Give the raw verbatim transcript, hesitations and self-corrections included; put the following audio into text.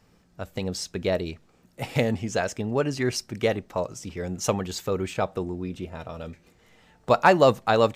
a thing of spaghetti. And he's asking, what is your spaghetti policy here? And someone just photoshopped the Luigi hat on him. But I love I love